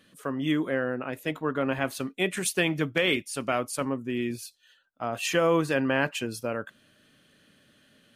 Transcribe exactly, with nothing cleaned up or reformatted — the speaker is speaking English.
from you, Aaron, I think we're going to have some interesting debates about some of these uh, shows and matches that are